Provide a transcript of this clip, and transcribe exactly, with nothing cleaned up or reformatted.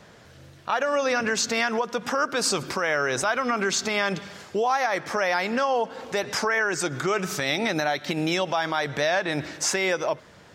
I don't really understand what the purpose of prayer is. I don't understand why I pray. I know that prayer is a good thing and that I can kneel by my bed and say a